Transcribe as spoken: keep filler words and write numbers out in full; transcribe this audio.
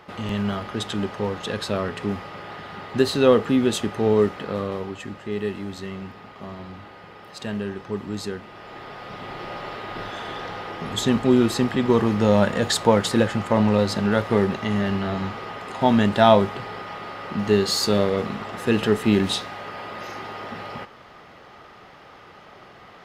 in uh, Crystal Reports X R two. This is our previous report uh, which we created using um, standard report wizard. We will simply go to the export selection formulas and record and um, comment out this uh, filter fields.